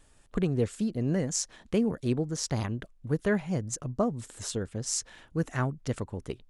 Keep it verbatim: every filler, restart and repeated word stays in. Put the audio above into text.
Putting their feet in this, they were able to stand with their heads above the surface without difficulty.